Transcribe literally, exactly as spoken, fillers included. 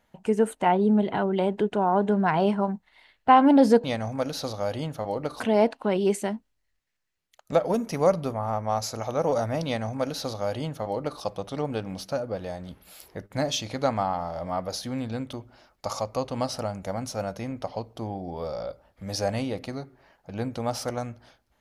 تركزوا في تعليم الأولاد وتقعدوا معاهم، تعملوا يعني هما لسه صغيرين فبقول لك. ذكريات كويسة. لا وانتي برضو مع مع الحضار وامان، يعني هما لسه صغيرين فبقول لك خططوا لهم للمستقبل يعني. اتناقشي كده مع مع بسيوني اللي انتوا تخططوا مثلا كمان سنتين تحطوا آه، ميزانية كده، اللي انتوا مثلا